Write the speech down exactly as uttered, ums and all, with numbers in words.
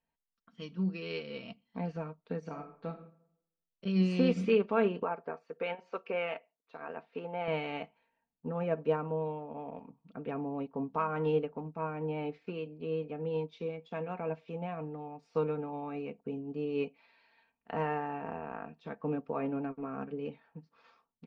Sei tu che Esatto, esatto. Sì, ehm sì, poi guarda, se penso che, cioè alla fine noi abbiamo abbiamo i compagni, le compagne, i figli, gli amici, cioè loro alla fine hanno solo noi e quindi, ehm, cioè come puoi non amarli?